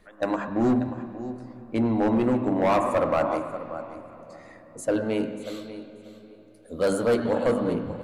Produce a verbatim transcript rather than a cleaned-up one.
महबूब इन मोमिनों को मुआफ़ फरमा दे। असल में ग़ज़वा उहद में